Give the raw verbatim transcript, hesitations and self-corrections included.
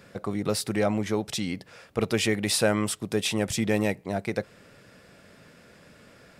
takovýhle studia můžou přijít, protože když sem skutečně přijde nějaký tak